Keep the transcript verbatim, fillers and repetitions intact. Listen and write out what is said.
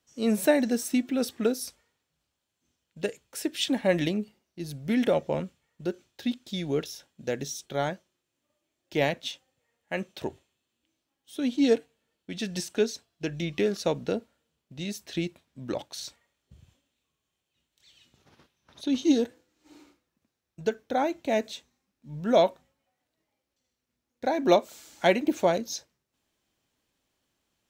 Inside the C plus plus, the exception handling is built upon the three keywords, that is try, catch and throw. So here we just discuss the details of the these three blocks. So here the try catch block, try block identifies